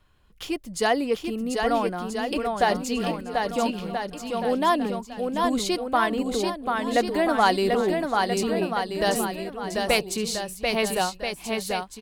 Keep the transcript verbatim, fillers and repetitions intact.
ਲਿਖਿਤ ਜਲ ਯਕੀਨੀ ਬਣਾਉਣਾ ਇੱਕ ਤਰਜੀਹ ਹੈ ਕਿਉਂਕਿ ਉਨ੍ਹਾਂ ਨੂੰ ਦੂਸ਼ਿਤ ਪਾਣੀ ਤੋਂ ਲੱਗਣ ਵਾਲੇ ਰੋਗ ਜਿਵੇਂ ਦਸਤ, ਪੈਚਿਸ਼, ਹੈਜ਼ਾ